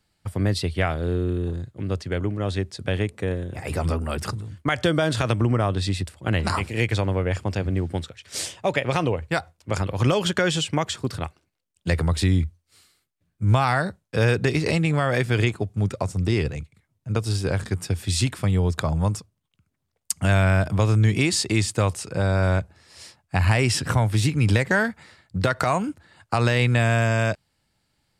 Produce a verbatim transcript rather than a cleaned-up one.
Waarvan mensen zeggen, ja, uh, omdat hij bij Bloemendaal zit, bij Rick... Uh, ja, ik kan het ook nooit gaan doen. Maar Teun Buijns gaat naar Bloemendaal, dus die zit voor. Oh nee, nou. Rick, Rick is al nog wel weg, want we hebben een nieuwe bondscoach. Oké, okay, we gaan door. Ja. We gaan door. Logische keuzes, Max, goed gedaan. Lekker, Maxie. Maar uh, er is één ding waar we even Rick op moeten attenderen, denk ik. En dat is eigenlijk het uh, fysiek van Jorrit Kroon. Want uh, wat het nu is, is dat uh, hij is gewoon fysiek niet lekker. Dat kan. Alleen... Uh,